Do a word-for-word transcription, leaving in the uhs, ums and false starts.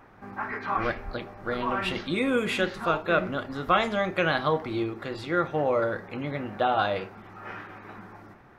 Ra like random shit. You shut the fuck up. No, the vines aren't gonna help you because you're a whore and you're gonna die.